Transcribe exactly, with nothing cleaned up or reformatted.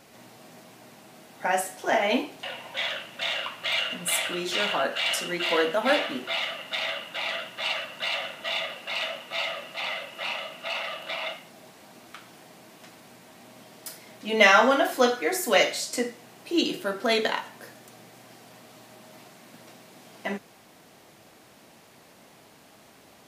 Press play and squeeze your heart to record the heartbeat. You now want to flip your switch to P for playback.